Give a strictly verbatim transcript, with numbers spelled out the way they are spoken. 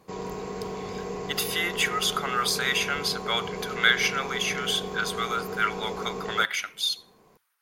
It features conversations about international issues as well as their local connections.